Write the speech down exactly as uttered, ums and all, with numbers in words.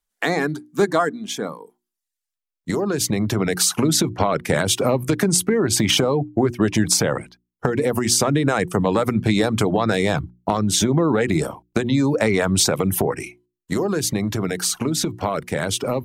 and The Garden Show. You're listening to an exclusive podcast of The Conspiracy Show with Richard Syrett. Heard every Sunday night from eleven p.m. to one a.m. on Zoomer Radio, the new A M seven forty. You're listening to an exclusive podcast of